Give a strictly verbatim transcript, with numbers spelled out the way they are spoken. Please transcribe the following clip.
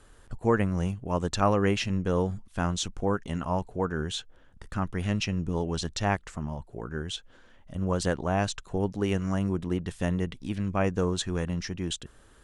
Accordingly, while the Toleration Bill found support in all quarters, the Comprehension Bill was attacked from all quarters, and was at last coldly and languidly defended even by those who had introduced it.